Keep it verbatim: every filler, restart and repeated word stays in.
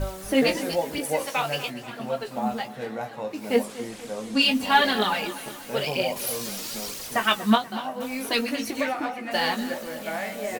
So this is this is about the internal mother complex, because we internalise what it is to have a mother. So we need to recognise them.